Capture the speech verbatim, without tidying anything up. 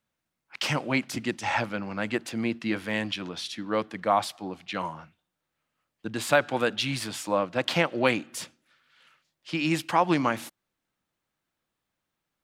I can't wait to get to heaven when I get to meet the evangelist who wrote the Gospel of John, the disciple that Jesus loved. I can't wait. He, he's probably my